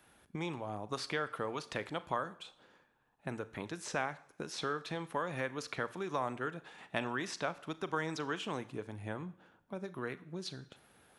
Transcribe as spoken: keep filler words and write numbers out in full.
Meanwhile, the Scarecrow was taken apart, and the painted sack that served him for a head was carefully laundered and restuffed with the brains originally given him by the Great Wizard.